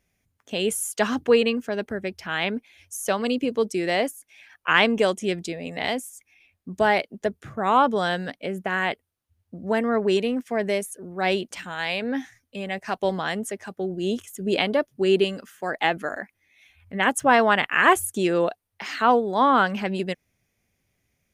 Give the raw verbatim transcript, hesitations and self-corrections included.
Okay, stop waiting for the perfect time. So many people do this. I'm guilty of doing this. But the problem is that when we're waiting for this right time in a couple months, a couple weeks, we end up waiting forever. And that's why I want to ask you, how long have you been